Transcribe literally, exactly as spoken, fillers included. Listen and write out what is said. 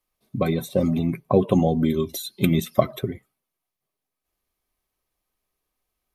by assembling automobiles in his factory.